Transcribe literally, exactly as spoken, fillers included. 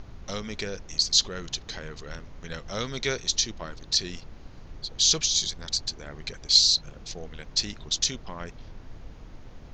omega is the square root of k over m. We know omega is two pi over t, so substituting that into there we get this uh, formula, t equals two pi